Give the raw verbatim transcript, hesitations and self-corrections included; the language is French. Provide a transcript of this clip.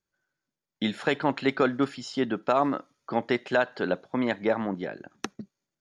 Il fréquente l'école d'officiers de Parme quand éclate la Première Guerre mondiale.